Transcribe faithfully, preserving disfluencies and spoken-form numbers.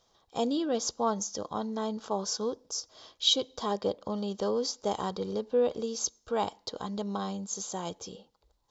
Any response to online falsehoods should target only those that are deliberately spread to undermine society.